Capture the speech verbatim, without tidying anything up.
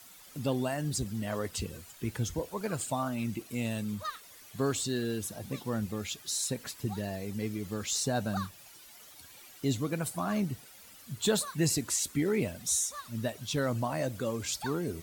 the lens of narrative, because what we're going to find in verses, I think we're in verse six today, maybe verse seven, is we're going to find just this experience that Jeremiah goes through.